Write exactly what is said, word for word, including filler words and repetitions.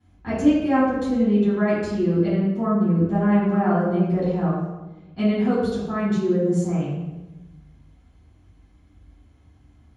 I take the opportunity to write to you and inform you that I am well and in good health, and in hopes to find you in the same.